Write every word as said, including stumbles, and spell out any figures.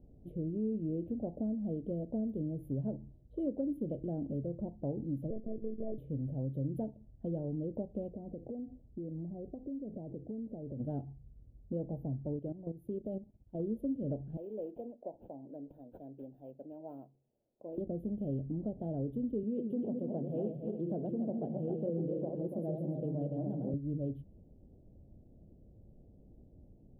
處於與中國關係嘅關鍵嘅時刻，需要軍事力量嚟到確保二十一世紀嘅全球準則係由美國嘅價值觀而唔係北京嘅價值觀制定㗎。美國國防部長奧斯汀喺星期六喺里根國防論壇上邊係咁樣話：過一個星期，五角大樓專注於中國嘅崛起，以及中國崛起對美國喺世界上嘅地位可能會意味